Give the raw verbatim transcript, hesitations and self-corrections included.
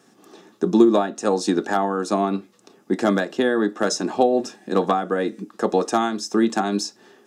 The blue light tells you the power is on. We come back here, we press and hold. It'll vibrate a couple of times, three times.